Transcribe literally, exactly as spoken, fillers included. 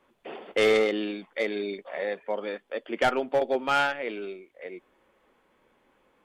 el, el eh, por explicarlo un poco más, el, el